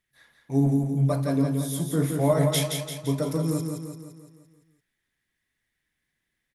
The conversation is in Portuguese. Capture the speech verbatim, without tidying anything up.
o- um batalhão super forte, botar todas